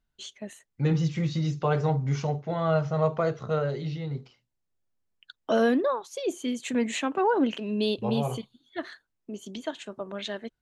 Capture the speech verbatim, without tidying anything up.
efficace. Même si tu utilises par exemple du shampoing, ça va pas être euh, hygiénique. Euh, non, si, si tu mets du shampoing, ouais, mais, mais, Bah mais c'est voilà. bizarre. Mais c'est bizarre, tu vas pas manger avec.